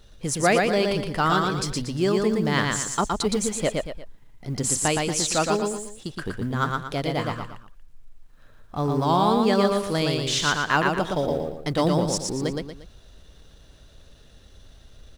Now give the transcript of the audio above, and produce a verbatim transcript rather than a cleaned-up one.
His right leg had gone into the yielding mass up to his hip, and despite his struggles, he could not get it out. A long yellow flame shot out of the hole and almost licked